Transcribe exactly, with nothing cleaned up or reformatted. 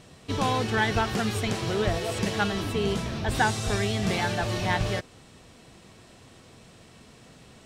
People drive up from Saint Louis to come and see a South Korean band that we had here.